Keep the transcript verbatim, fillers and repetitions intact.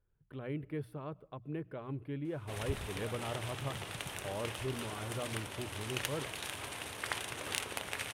client کے ساتھ اپنے کام کے لیے ہوائی قلعے بنا رہا تھا اور پھر معاہدہ منسوخ ہونے پر